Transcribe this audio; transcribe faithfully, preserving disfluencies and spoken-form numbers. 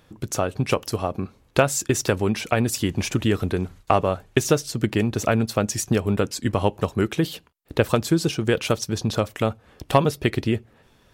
bezahlten Job zu haben. Das ist der Wunsch eines jeden Studierenden. Aber ist das zu Beginn des einundzwanzigsten Jahrhunderts überhaupt noch möglich? Der französische Wirtschaftswissenschaftler Thomas Piketty